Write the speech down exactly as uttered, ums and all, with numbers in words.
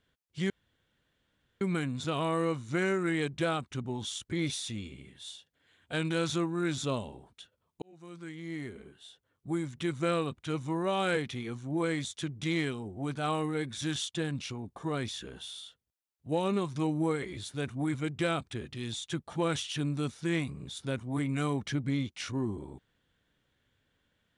Humans are a very adaptable species, and as a result, over the years, we've developed a variety of ways to deal with our existential crisis. One of the ways that we've adapted is to question the things that we know to be true.